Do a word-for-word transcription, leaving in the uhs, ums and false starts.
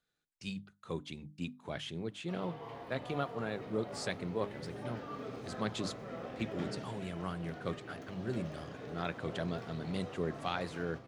deep coaching, deep questioning, which, you know, that came up when I wrote the second book. I was like, you know, as much as people would say, oh yeah, Ron, you're a coach, I, I'm really not. I'm not a coach. I'm a, I'm a mentor, advisor,